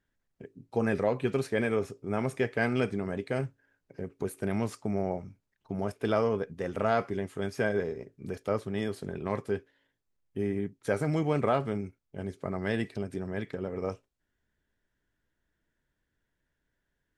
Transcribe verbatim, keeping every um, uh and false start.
con el rock y otros géneros. Nada más que acá en Latinoamérica, eh, pues tenemos como, como este lado de- del rap y la influencia de, de Estados Unidos en el norte. Y se hace muy buen rap en, en Hispanoamérica, en Latinoamérica, la verdad.